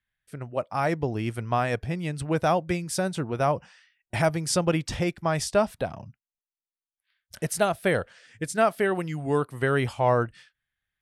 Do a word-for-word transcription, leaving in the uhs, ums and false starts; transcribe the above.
and what I believe and my opinions without being censored, without having somebody take my stuff down. It's not fair. It's not fair when you work very hard